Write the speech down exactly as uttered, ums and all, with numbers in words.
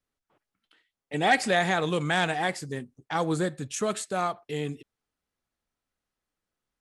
And actually, I had a little minor accident. I was at the truck stop and